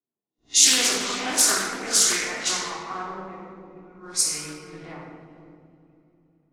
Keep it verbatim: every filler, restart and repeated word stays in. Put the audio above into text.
She has a professor of history at John Hopkins University in New Delhi.